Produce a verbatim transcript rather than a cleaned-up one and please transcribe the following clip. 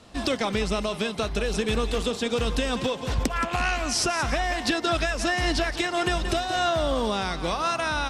Camisa noventa, treze minutos do segundo tempo. Balança a rede do Resende aqui no Nilton. Agora...